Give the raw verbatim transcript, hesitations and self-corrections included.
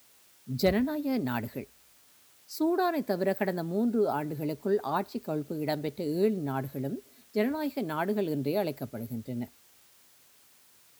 ஜனநாயக நாடுகள். சூடானை தவிர கடந்த மூன்று ஆண்டுகளுக்குள் ஆட்சி கவிழ்ப்பு இடம்பெற்ற ஏழு நாடுகளும் ஜனநாயக நாடுகள் என்றே அழைக்கப்படுகின்றன.